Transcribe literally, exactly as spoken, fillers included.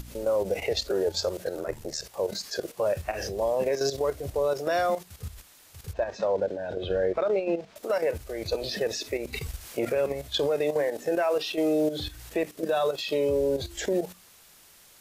know the history of something like he's supposed to. But as long as it's working for us now, that's all that matters, right? But I mean, I'm not here to preach, I'm just here to speak. You feel me? So whether you're wearing ten dollar shoes, fifty dollar shoes, two